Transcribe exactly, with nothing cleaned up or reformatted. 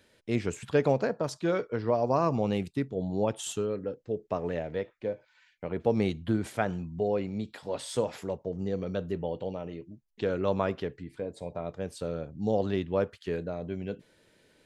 Et je suis très content parce que je vais avoir mon invité pour moi tout seul pour parler avec. Je n'aurai pas mes deux fanboys Microsoft là, pour venir me mettre des bâtons dans les roues. Que là, Mike et Fred sont en train de se mordre les doigts puis que dans deux minutes,